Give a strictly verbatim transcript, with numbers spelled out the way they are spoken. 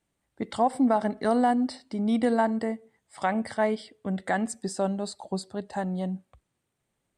Betroffen waren Irland, die Niederlande, Frankreich und ganz besonders Großbritannien.